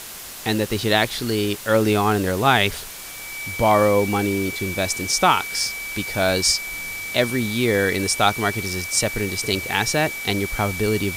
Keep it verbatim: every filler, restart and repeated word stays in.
and that they should actually, early on in their life, borrow money to invest in stocks, because every year in the stock market is a separate and distinct asset, and your probability of